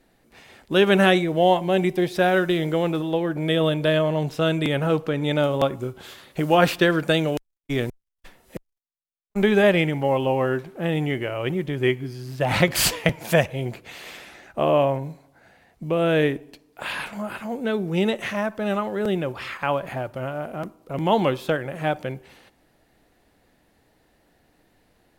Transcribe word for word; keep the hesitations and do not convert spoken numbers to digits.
Living how you want Monday through Saturday and going to the Lord and kneeling down on Sunday and hoping, you know, like the He washed everything away. And don't do that anymore, Lord. And you go and you do the exact same thing. Um, but I don't, I don't know when it happened. I don't really know how it happened. I, I, I'm almost certain it happened